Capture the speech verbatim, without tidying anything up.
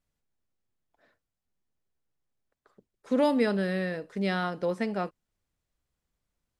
그러면은 그냥 너 생각